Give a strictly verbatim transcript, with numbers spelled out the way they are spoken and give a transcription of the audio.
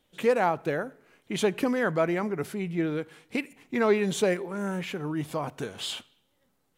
kid out there. He said, come here, buddy, I'm going to feed you. The... He, you know, he didn't say, well, I should have rethought this.